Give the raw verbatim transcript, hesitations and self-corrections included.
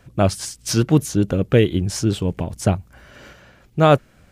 那值不值得被隐私所保障？那